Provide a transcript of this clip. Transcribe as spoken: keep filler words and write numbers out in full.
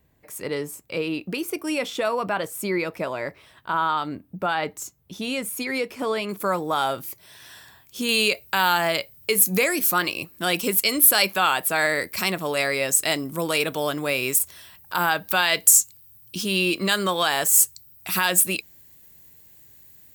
It is a basically a show about a serial killer, um, but he is serial killing for love. He uh, is very funny. Like, his inside thoughts are kind of hilarious and relatable in ways, uh, but he nonetheless has the